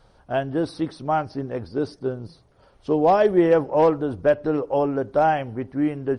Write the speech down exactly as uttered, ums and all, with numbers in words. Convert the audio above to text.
and just six months in existence. So why we have all this battle all the time between the